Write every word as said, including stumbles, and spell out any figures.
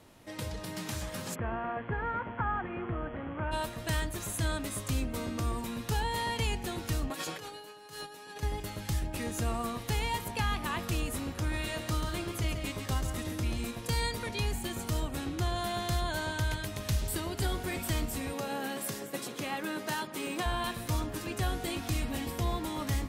Stars of Hollywood and rock bands of some esteem will moan, but it don't do much good, 'cause all this sky-high fees and crippling ticket costs could feed and produce us for a month. So don't pretend to us that you care about the art form, 'cause we don't think you inform more than